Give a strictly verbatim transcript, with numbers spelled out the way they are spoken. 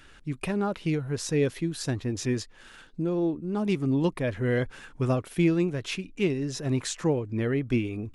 You cannot hear her say a few sentences, no, not even look at her, without feeling that she is an extraordinary being.